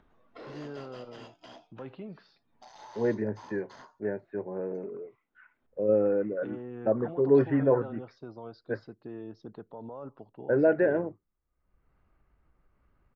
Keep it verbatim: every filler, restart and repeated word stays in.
Les euh, Vikings. Oui, bien sûr, bien sûr. euh, euh, la, Et la comment t'as mythologie trouvé la nordique. dernière saison? Est-ce que c'était c'était pas mal pour toi? La, C'était der-